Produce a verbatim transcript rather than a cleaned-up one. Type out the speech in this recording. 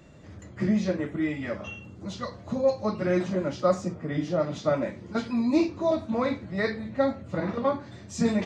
Križan je prije jela. Znaš kao, ko određuje na šta se križa, a na šta ne? Znaš, niko od mojih vjernika, frendova, se ne